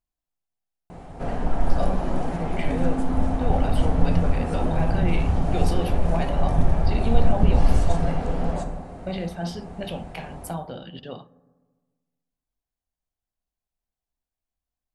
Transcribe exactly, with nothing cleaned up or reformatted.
呃，我觉得对我来说不会特别热，我还可以有时候去户外的话，就因为它会有风在里面，而且它是那种干燥的热，